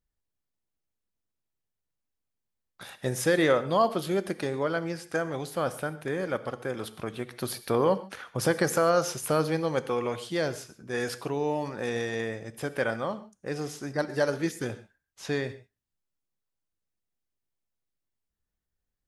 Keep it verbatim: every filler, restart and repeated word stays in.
En serio, no, pues fíjate que igual a mí este tema me gusta bastante, ¿eh? La parte de los proyectos y todo. O sea que estabas, estabas viendo metodologías de Scrum, eh, etcétera, ¿no? Esas ya, ya las viste. Sí.